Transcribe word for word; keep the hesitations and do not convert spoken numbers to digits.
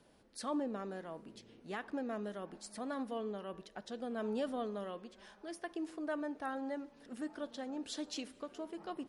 Co my mamy robić, jak my mamy robić, co nam wolno robić, a czego nam nie wolno robić, no jest takim fundamentalnym wykroczeniem przeciwko człowiekowi.